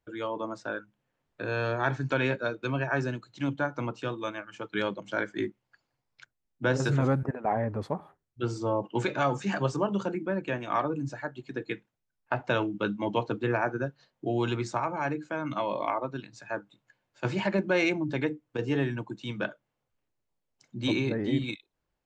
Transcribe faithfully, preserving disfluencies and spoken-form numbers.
رياضه مثلا. آه عارف انت ليه- دماغي عايزه نيكوتين وبتاع، طب ما يلا نعمل شويه رياضه مش عارف ايه. بس لازم ف ابدل العادة صح. بالظبط. وفي آه وفي بس برضه خليك بالك يعني اعراض الانسحاب دي كده كده، حتى لو بد- موضوع تبديل العاده ده، واللي بيصعبها عليك فعلا او اعراض الانسحاب دي. ففي حاجات بقى ايه، منتجات بديله للنيكوتين بقى. دي طب زي ايه ايه؟ دي؟